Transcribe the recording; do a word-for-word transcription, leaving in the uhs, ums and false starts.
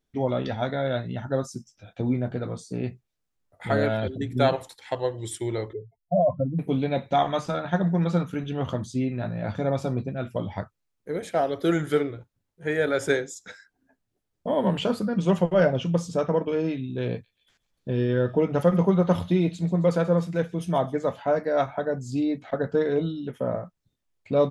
ولا اي حاجه، يعني هي حاجه بس تحتوينا كده بس ايه. حاجة آه، تخليك تعرف تتحرك بسهولة وكده. اه خلينا كلنا بتاع مثلا حاجه بتكون مثلا في رينج مية وخمسين، يعني اخرها مثلا مئتين ألف ولا حاجه. يا باشا على طول الفيرنا، هي الأساس. اه ما مش عارف صدقني بظروفها بقى، يعني اشوف بس ساعتها برضو ايه ال- إيه كل انت فاهم ده، كل ده تخطيط، ممكن بقى ساعتها بس تلاقي فلوس معجزه في حاجه، حاجه تزيد حاجه تقل، فتلاقي